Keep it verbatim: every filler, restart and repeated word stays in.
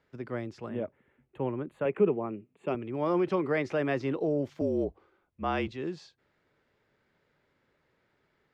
for the Grand Slam yep. tournament. So he could have won so many more. And we're talking Grand Slam as in all four majors.